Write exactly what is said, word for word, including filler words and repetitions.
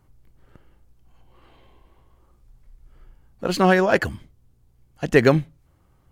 Let us know how you like them. I dig them.